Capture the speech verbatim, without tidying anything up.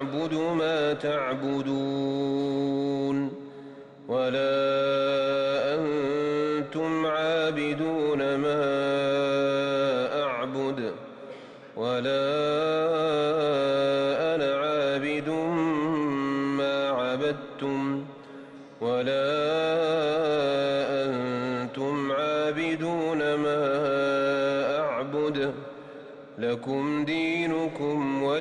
أعبد ما تعبدون ولا أنتم عابدون ما أعبد ولا أنا عابد ما عبدتم ولا أنتم عابدون ما أعبد لكم دينكم